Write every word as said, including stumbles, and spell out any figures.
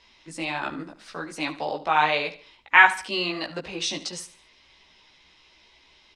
exam, for example, by asking the patient to